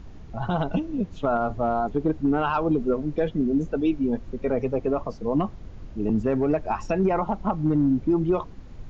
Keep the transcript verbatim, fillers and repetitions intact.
ف- ففكره ان انا احول لفودافون كاش من انستا باي دي فكره كده كده خسرانه، لان زي بقول لك احسن لي اروح اسحب من بي او بي